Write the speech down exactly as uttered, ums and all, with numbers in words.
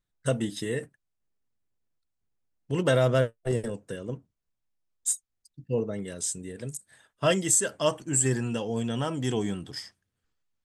Tabii ki. Bunu beraber yanıtlayalım. Oradan gelsin diyelim. Hangisi at üzerinde oynanan bir oyundur?